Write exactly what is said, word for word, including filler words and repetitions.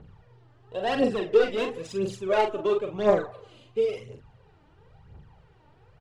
And that is a big emphasis throughout the book of Mark. He,